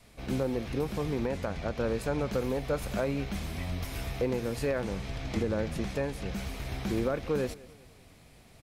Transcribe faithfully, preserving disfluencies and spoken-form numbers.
donde el triunfo es mi meta. Atravesando tormentas hay en el océano de la existencia. Mi barco de